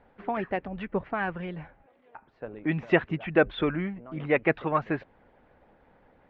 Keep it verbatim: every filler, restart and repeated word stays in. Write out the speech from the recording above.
L'enfant est attendu pour fin avril. Une certitude absolue, il y a quatre-vingt-seize